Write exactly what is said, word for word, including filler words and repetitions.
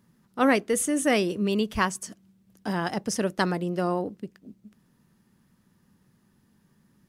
All right, this is a mini cast uh, episode of Tamarindo